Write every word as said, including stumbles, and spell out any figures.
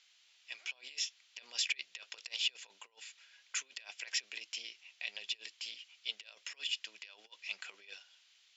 Employees demonstrate their potential for growth through their flexibility and agility in their approach to their work and career.